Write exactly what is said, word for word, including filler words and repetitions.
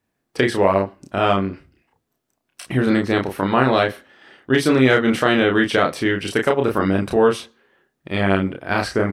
takes a while. Um, here's an example from my life. Recently, I've been trying to reach out to just a couple different mentors and ask them